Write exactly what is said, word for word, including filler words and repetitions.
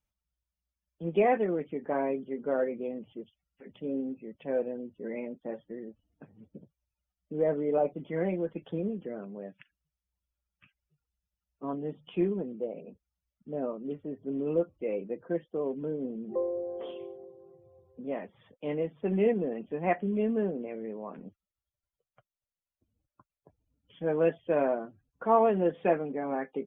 And gather with your guides, your guardians, your teams, your totems, your ancestors, whoever you like to journey with the Kini drum with. On this Chulin day, no, this is the Muluk day, the crystal moon. Yes, and it's the new moon, so happy new moon, everyone. So let's uh, call in the seven galactic